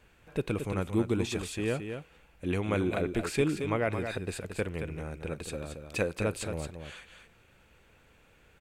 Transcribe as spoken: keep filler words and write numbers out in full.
حتى تلفونات جوجل الشخصية اللي هم البيكسل ما قاعد يتحدث أكثر من ثلاث سنوات.